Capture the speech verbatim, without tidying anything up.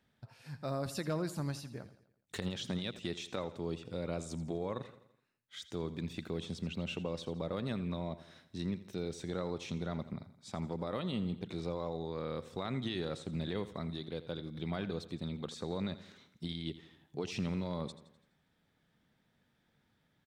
все голы сам о себе. Конечно, нет. Я читал твой разбор, что Бенфика очень смешно ошибалась в обороне, но «Зенит» сыграл очень грамотно. Сам в обороне нейтрализовал фланги, особенно левый фланг, где играет Алекс Гримальдо, воспитанник Барселоны, и очень умно